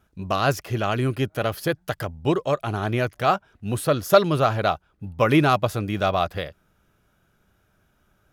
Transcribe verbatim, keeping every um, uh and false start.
بعض کھلاڑیوں کی طرف سے تکبر اور انانیت کا مسلسل مظاہرہ بڑی ناپسندیدہ بات ہے۔